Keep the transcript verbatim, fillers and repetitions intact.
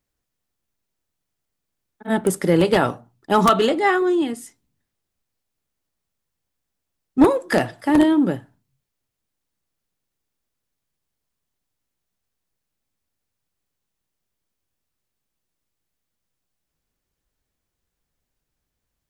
Ah, pescar é legal. É um hobby legal, hein, esse? Nunca? Caramba.